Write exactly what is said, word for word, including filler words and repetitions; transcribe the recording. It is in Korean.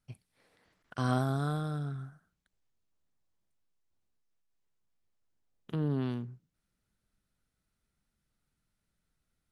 아, 음,